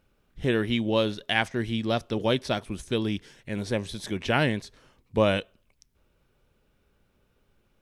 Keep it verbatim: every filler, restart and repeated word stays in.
hitter he was after he left the White Sox with Philly and the San Francisco Giants. But